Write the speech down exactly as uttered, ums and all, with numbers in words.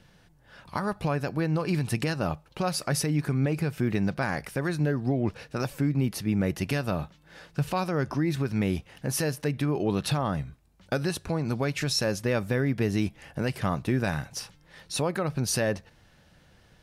I reply that we're not even together. Plus, I say you can make her food in the back. There is no rule that the food needs to be made together. The father agrees with me and says they do it all the time. At this point, the waitress says they are very busy and they can't do that. So I got up and said,